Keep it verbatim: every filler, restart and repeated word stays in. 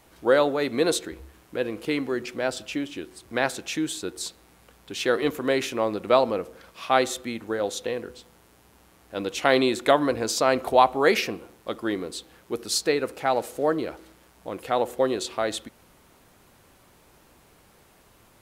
Railway Ministry met in Cambridge, Massachusetts, Massachusetts to share information on the development of high-speed rail standards. And the Chinese government has signed cooperation agreements with the state of California on California's high-speed